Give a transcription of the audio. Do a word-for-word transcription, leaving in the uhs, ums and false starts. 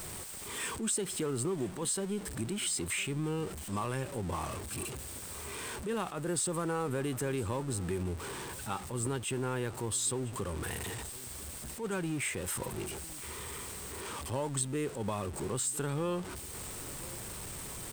Už se chtěl znovu posadit, když si všiml malé obálky. Byla adresovaná veliteli Hawksbymu a označená jako soukromé. Podal ji šéfovi. Hawksby obálku roztrhl